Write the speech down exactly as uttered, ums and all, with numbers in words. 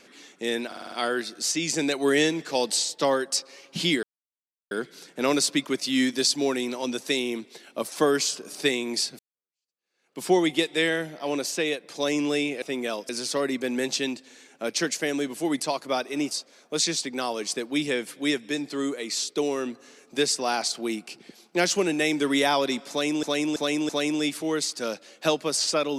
in our season that we're in called Start Here. And I want to speak with you this morning on the theme of first things. Before we get there, I want to say it plainly. Anything else, as it's already been mentioned, uh, church family, before we talk about any, let's just acknowledge that we have we have been through a storm this last week. And I just want to name the reality plainly, plainly, plainly, plainly for us to help us settle